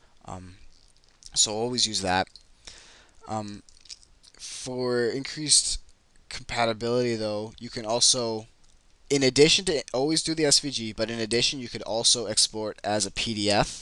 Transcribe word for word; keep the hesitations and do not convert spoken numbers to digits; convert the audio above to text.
Um, so always use that. Um, for increased compatibility though, you can also, in addition to always do the S V G, but in addition you could also export as a P D F